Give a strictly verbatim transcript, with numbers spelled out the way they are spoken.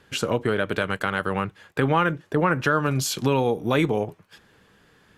the opioid epidemic on everyone. They wanted they wanted German's little label